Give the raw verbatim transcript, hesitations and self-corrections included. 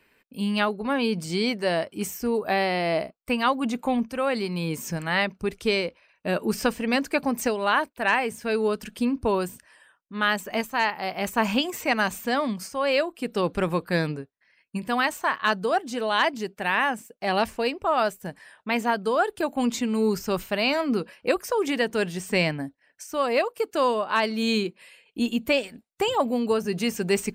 Em alguma medida, isso é, tem algo de controle nisso, né? Porque é, o sofrimento que aconteceu lá atrás foi o outro que impôs. Mas essa, essa reencenação sou eu que estou provocando. Então, essa, a dor de lá de trás, ela foi imposta. Mas a dor que eu continuo sofrendo, eu que sou o diretor de cena. Sou eu que estou ali. E, e tem, tem algum gozo disso, desse